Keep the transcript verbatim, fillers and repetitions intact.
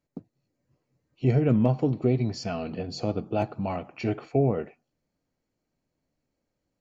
He heard a muffled grating sound and saw the black mark jerk forward.